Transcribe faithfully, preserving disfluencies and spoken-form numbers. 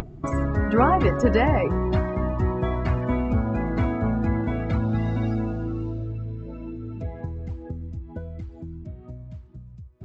Drive it today.